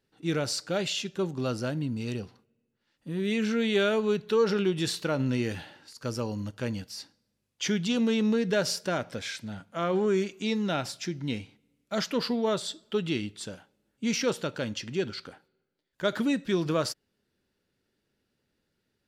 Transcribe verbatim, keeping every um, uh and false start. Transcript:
и рассказчиков глазами мерил. «Вижу я, вы тоже люди странные», — сказал он наконец. «Чудимые мы достаточно, а вы и нас чудней. А что ж у вас то деется? Еще стаканчик, дедушка». Как выпил два